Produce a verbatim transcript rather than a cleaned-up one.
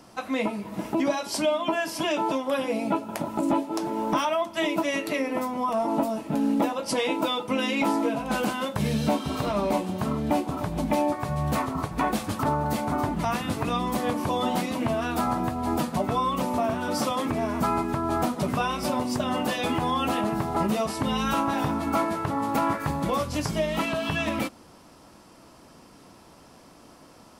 Me, you have slowly slipped away. I don't think that anyone would ever take the place, girl, of you. Oh. I am longing for you now. I wanna find some now, to find some Sunday morning and your smile. Won't you stay?